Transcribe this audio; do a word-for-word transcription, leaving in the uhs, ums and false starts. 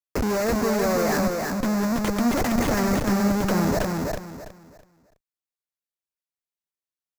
Sierra Buioria, and Uganda.